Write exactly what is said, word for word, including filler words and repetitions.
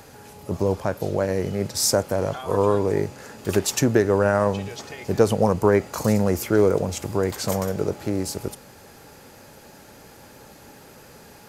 the blowpipe away. You need to set that up early. If it's too big around, it doesn't want to break cleanly through it. It wants to break somewhere into the piece. If it's